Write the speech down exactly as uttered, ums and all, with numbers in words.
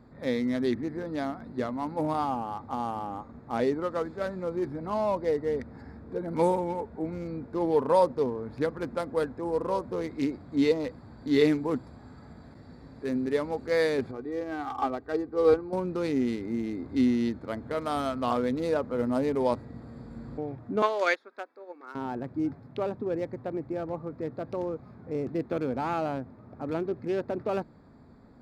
En el edificio llamamos a, a, a Hidrocapital y nos dicen, no, que, que tenemos un tubo roto, siempre están con el tubo roto y, y, y, es, y es embuste. Tendríamos que salir a la calle todo el mundo y, y, y trancar la, la avenida, pero nadie lo hace. No, eso está todo mal. Aquí todas las tuberías que están metidas abajo, está todo eh, deterioradas. Hablando de criollo, están todas las